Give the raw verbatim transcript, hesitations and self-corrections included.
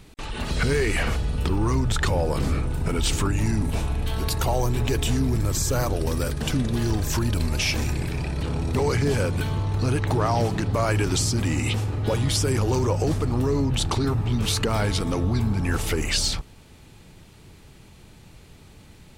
Hey, the road's calling, and it's for you. It's calling to get you in the saddle of that two-wheel freedom machine. Go ahead, let it growl goodbye to the city while you say hello to open roads, clear blue skies, and the wind in your face.